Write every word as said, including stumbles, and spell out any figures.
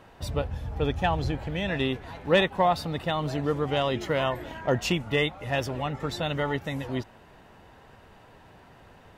But for the Kalamazoo community, right across from the Kalamazoo River Valley Trail, our cheap date has a one percent of everything that we